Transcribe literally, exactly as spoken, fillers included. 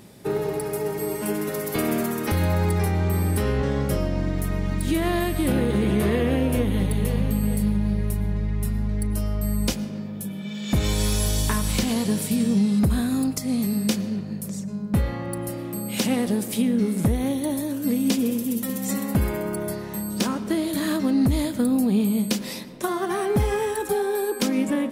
Yeah, yeah, yeah. I've had a few mountains, had a few valleys, thought that I would never win, thought I'd never breathe again.